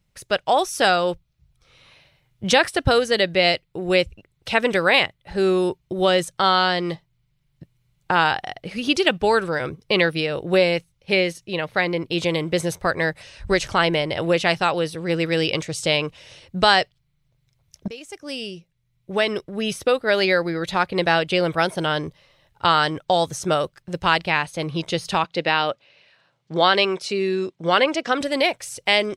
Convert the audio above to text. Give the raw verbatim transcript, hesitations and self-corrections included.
but also juxtapose it a bit with Kevin Durant, who was on, uh, he did a boardroom interview with his, you know, friend and agent and business partner, Rich Kleiman, which I thought was really, really interesting. But basically, when we spoke earlier, we were talking about Jalen Brunson on on All the Smoke, the podcast, and he just talked about wanting to wanting to come to the Knicks. And